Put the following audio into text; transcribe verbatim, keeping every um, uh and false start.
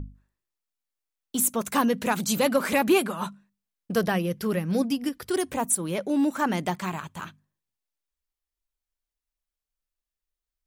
I spotkamy prawdziwego hrabiego, dodaje Ture Mudig, który pracuje u Muhameda Karata.